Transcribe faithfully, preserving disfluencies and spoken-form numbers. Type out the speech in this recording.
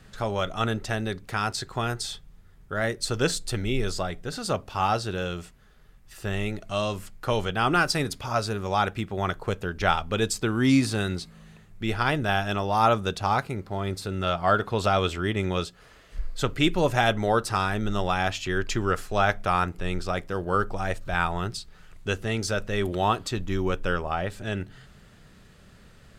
it's called what, unintended consequence, right? So this to me is like, this is a positive thing of COVID. Now, I'm not saying it's positive. A lot of people want to quit their job, but it's the reasons behind that. And a lot of the talking points in the articles I was reading was, so people have had more time in the last year to reflect on things like their work-life balance, the things that they want to do with their life. And